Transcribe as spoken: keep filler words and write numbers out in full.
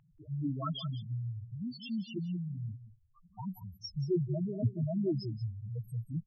who watches you, you see something. Is it double up the numbers?